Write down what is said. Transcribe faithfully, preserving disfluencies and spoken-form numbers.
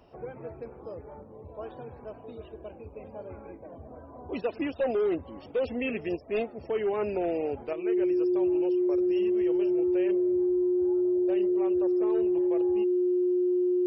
Durante esse tempo todo, quais são os desafios que o partido tem estado a enfrentar? Os desafios são muitos. dois mil e vinte e cinco foi o ano da legalização do nosso partido e, ao mesmo tempo, da implantação do partido